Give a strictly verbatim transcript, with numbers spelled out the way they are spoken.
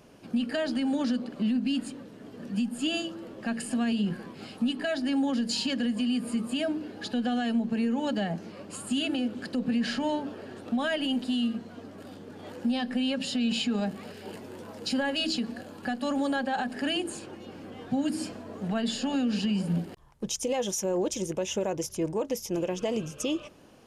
Не каждый может любить детей как своих. Не каждый может щедро делиться тем, что дала ему природа, с теми, кто пришел маленький, не окрепший еще человечек, которому надо открыть путь в большую жизнь. Учителя же, в свою очередь, с большой радостью и гордостью награждали детей,